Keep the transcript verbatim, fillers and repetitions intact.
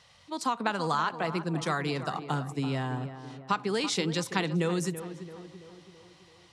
We'll talk about it a lot, but I think the majority of the of the uh, population just kind of knows it's